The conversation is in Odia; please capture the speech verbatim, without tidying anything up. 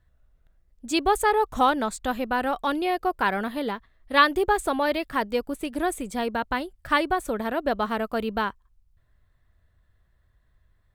ଜୀବସାର ଖ ନଷ୍ଟ ହେବାର ଅନ୍ୟ ଏକ କାରଣ ହେଲା ରାନ୍ଧିବା ସମୟରେ ଖାଦ୍ୟକୁ ଶୀଘ୍ର ସିଝାଇବା ପାଇଁ ଖାଇବା ସୋଢ଼ାର ବ୍ୟବହାର କରିବା ।